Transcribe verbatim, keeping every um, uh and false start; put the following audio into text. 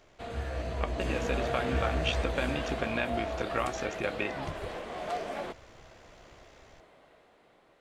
After their satisfying lunch, the family took a nap with the grass as their bed.